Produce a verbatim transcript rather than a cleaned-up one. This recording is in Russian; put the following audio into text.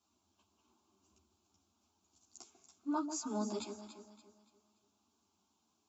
Макс Модарев.